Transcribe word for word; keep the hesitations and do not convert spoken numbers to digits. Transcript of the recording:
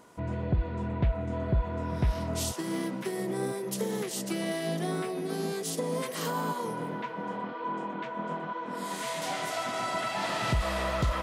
Slipping under, scared I'm losing hope.